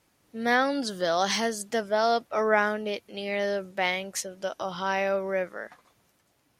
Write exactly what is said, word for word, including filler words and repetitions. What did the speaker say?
Moundsville has developed around it near the banks of the Ohio River.